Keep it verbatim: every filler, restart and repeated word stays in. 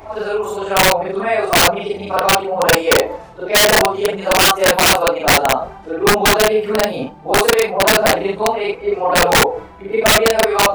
तो जरूर सोच रहा हो कि तुम्हें उस आदमी की इतनी परवाह क्यों हो रही है, तो कैसे बोलती है अपनी ज़बान से अल्फाज मत निकालना। तो लोग बोलते हैं कि क्यों नहीं, वो सिर्फ एक मॉडल था, तुम एक एक मॉडल हो, क्योंकि कभी ना कभी